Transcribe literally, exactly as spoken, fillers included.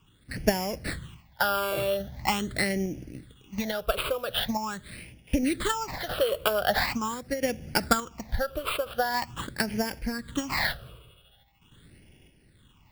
felt, uh, and, and, you know, but so much more. Can you tell us just a, a, a small bit of, about the purpose of that, of that practice?